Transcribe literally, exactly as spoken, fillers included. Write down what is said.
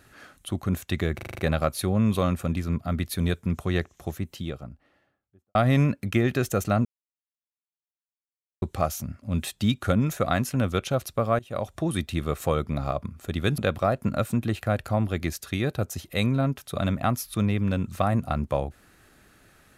Zukünftige Generationen sollen von diesem ambitionierten Projekt profitieren. Bis dahin gilt es, das Land zu passen. Und die können für einzelne Wirtschaftsbereiche auch positive Folgen haben. Für die Winzer der breiten Öffentlichkeit kaum registriert, hat sich England zu einem ernstzunehmenden Weinanbau